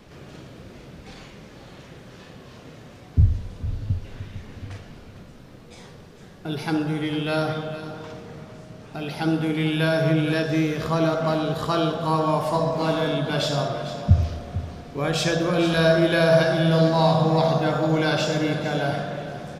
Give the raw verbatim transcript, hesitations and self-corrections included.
الحمد لله الحمد لله الذي خلق الخلق وفضل البشر، وأشهد أن لا إله إلا الله وحده لا شريك له،